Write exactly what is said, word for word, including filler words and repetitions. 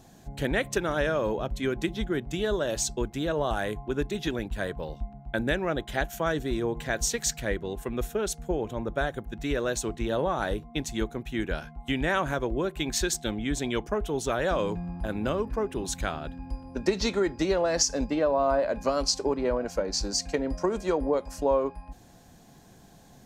Connect an I O up to your DigiGrid D L S or D L I with a DigiLink cable, and then run a Cat five E or Cat six cable from the first port on the back of the D L S or D L I into your computer. You now have a working system using your Pro Tools I O and no Pro Tools card. The DigiGrid D L S and D L I advanced audio interfaces can improve your workflow